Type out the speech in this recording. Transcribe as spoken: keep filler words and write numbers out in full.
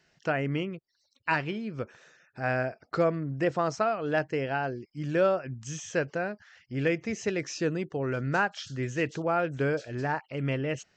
timing, arrive euh, comme défenseur latéral. Il a dix-sept ans. Il a été sélectionné pour le match des étoiles de la M L S